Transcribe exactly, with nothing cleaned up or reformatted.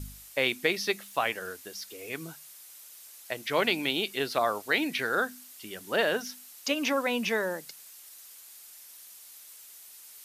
a basic fighter this game. And joining me is our ranger, D M Liz. Danger Ranger.